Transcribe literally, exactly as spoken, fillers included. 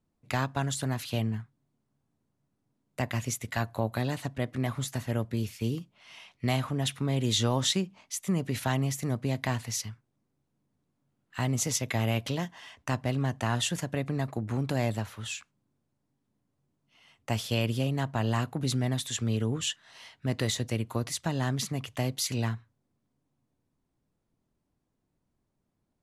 πάνω στον αυχένα. Τα καθιστικά κόκαλα θα πρέπει να έχουν σταθεροποιηθεί, να έχουν ας πούμε ριζώσει στην επιφάνεια στην οποία κάθεσαι. Αν είσαι σε καρέκλα, τα πέλματά σου θα πρέπει να κουμπούν το έδαφος. Τα χέρια είναι απαλά κουμπισμένα στους μυρούς, με το εσωτερικό της παλάμης να κοιτάει ψηλά.